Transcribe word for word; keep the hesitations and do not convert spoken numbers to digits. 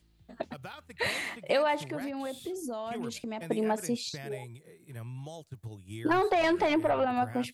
Eu acho que eu vi um episódio que minha prima assistiu. Não tenho, não tenho problema com os